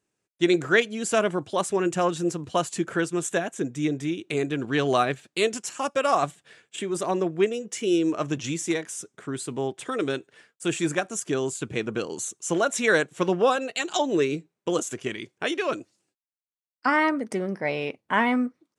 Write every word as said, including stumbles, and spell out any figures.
Getting great use out of her plus one intelligence and plus two charisma stats in D and D and in real life. And to top it off, she was on the winning team of the G C X Crucible tournament, so she's got the skills to pay the bills. So let's hear it for the one and only Ballista Kitty. How you doing? I'm doing great. I'm